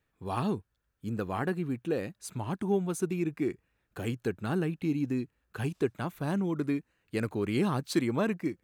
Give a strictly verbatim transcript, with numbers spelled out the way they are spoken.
Wow! இந்த வாடகை வீட்ல ஸ்மார்ட் ஹோம் வசதி இருக்கு. கை தட்டுனா லைட் எரியுது, கை தட்டுனா ஃபேன் ஓடுது, எனக்கு ஒரே ஆச்சரியமா இருக்கு.